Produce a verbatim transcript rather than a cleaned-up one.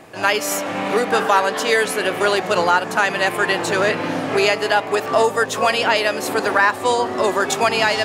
A nice group of volunteers that have really put a lot of time and effort into it. We ended up with over twenty items for the raffle, over twenty items